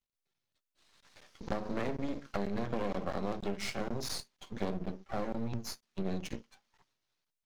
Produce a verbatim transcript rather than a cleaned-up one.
But maybe I never have another chance to get the pyramids in Egypt.